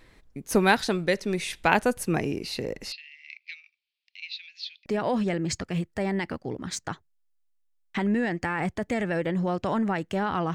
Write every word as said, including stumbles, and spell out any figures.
צומח שם בית משפט עצמאי. ש... Ja ohjelmistokehittäjän näkökulmasta. Hän myöntää, että terveydenhuolto on vaikea ala